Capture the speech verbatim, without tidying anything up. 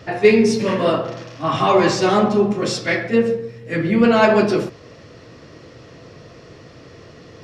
Things from a, a horizontal perspective, if you and I were to